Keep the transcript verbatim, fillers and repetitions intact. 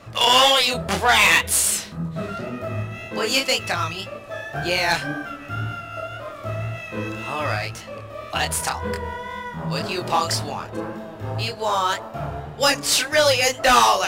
Oh, you brats! What do you think, Tommy? Yeah. Alright, let's talk. What do you punks want? We want one trillion dollars!